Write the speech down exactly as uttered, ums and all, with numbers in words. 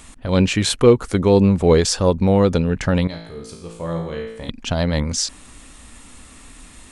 And when she spoke, the golden voice held more than returning echoes of the faraway faint chimings.